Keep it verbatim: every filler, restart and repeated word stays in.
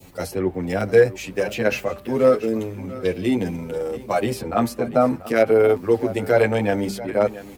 Castelul Huniade și de aceeași factură în Berlin, în Paris, în Amsterdam, chiar locuri din care noi ne-am inspirat